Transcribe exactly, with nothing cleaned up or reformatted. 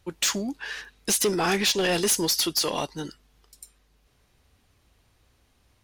Otoo ist dem magischen Realismus zuzuordnen.